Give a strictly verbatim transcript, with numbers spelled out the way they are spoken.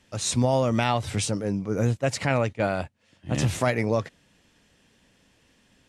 a smaller mouth for some, and that's kind of like a, that's yeah. a frightening look.